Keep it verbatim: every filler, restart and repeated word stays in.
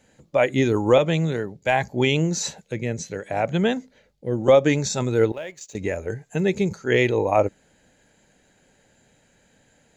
by either rubbing their back wings against their abdomen or rubbing some of their legs together, and they can create a lot of